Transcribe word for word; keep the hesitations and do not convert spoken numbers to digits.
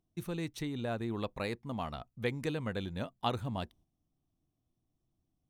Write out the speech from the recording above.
പ്രതിഫലേച്ഛയില്ലാതെയുള്ള പ്രയത്നമാണ് വെങ്കല മെഡലിന് അർഹമാ